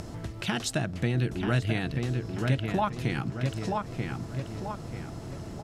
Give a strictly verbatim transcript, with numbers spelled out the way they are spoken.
Catch that bandit red-handed. Get clock cam. Get clock cam. Get clock cam.